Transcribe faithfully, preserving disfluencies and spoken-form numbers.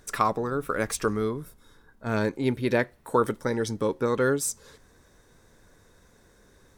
It's Cobbler for an extra move. Uh, E M P deck, Corvid Planners and Boat Builders.